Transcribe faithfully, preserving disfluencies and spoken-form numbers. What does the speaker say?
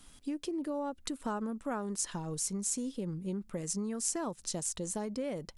You can go up to Farmer Brown's house and see him in prison yourself, just as I did.